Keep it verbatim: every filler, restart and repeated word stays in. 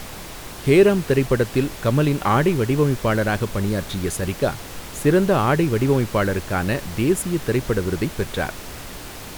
ஹே ராம்' திரைப்படத்தில் கமலின் ஆடை வடிவமைப்பாளராக பணியாற்றிய சரிகா, சிறந்த ஆடை வடிவமைப்பாளருக்கான தேசிய திரைப்பட விருதைப் பெற்றார்.